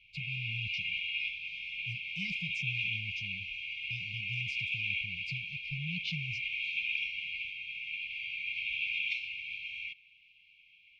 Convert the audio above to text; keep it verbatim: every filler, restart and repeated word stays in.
to be neutral. And if it's not neutral, it begins to fall apart. So a connection is